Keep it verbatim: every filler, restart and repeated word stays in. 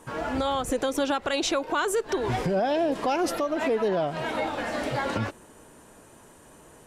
Nossa, então você já preencheu quase tudo. É, quase toda feita já.